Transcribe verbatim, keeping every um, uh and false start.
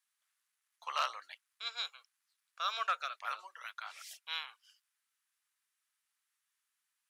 కులాలు ఉన్నాయి. పదమూడు రకాలు పదమూడు రకాలు ఉన్నాయి.